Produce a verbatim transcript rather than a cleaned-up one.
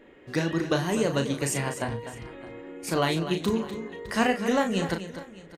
gak berbahaya bagi kesehatan. Selain itu, karet gelang yang ter